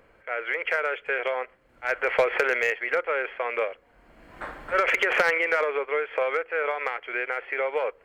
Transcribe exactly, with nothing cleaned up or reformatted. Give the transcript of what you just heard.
قزوین کرج تهران حد فاصل مهربیلا تا استاندار. ترافیک سنگین در آزادراه ثابت تهران محدوده نصیرآباد.